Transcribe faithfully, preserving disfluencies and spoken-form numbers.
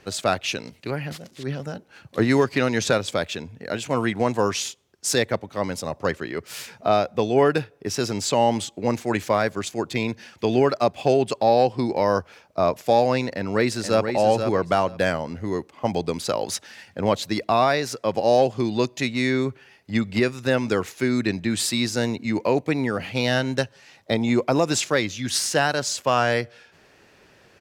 satisfaction. Do I have that? Do we have that? Are you working on your satisfaction? I just want to read one verse, say a couple comments, and I'll pray for you. Uh, the Lord, it says in Psalms one forty-five, verse fourteen, the Lord upholds all who are uh, falling and raises and up raises all up, who are bowed up. down, who have humbled themselves. And watch, the eyes of all who look to you, you give them their food in due season. You open your hand and you, I love this phrase, you satisfy